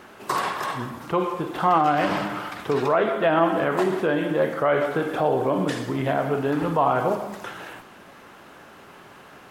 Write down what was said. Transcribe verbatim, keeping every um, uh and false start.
He took the time to write down everything that Christ had told them, and we have it in the Bible.